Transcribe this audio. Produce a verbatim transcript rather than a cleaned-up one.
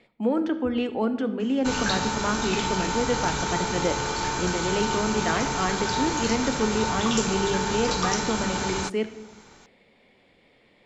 மூன்று புள்ளி ஒன்று மில்லியனுக்கும் அதிகமாக இருக்கும் என்று எதிர்பார்க்கப்படுகிறது. இந்த நிலை தோன்றினால் ஆண்டுக்கு இரண்டு புள்ளி ஐந்து மில்லியன் பேர் மருத்துவமனைகளில் சேர்